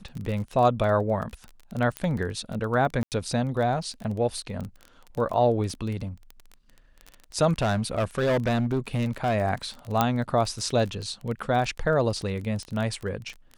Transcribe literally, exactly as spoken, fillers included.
being thawed by our warmth, and our fingers, under wrappings of sandgrass and wolfskin, were always bleeding. Sometimes our frail bamboo cane kayaks, lying across the sledges, would crash perilously against an ice ridge,